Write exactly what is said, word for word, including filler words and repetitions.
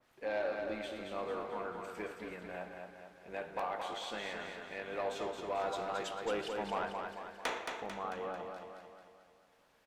at least another one hundred fifty in that in that box of sand, and it also provides a nice place for my for my uh,